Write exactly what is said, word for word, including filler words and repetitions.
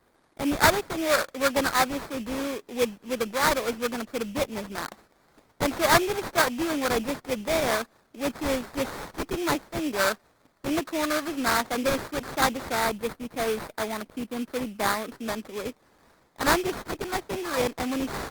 And the other thing we're, we're going to obviously do with, with a bridle is we're going to put a bit in his mouth. And so I'm going to start doing what I just did there, which is just sticking my finger in the corner of his mouth. I'm going to switch side to side just because I want to keep him pretty balanced mentally. And I'm just sticking my finger in, and when he